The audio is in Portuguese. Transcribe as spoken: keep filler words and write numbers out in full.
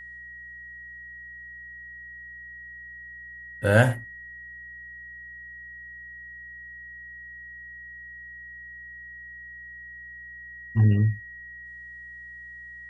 É? Uhum.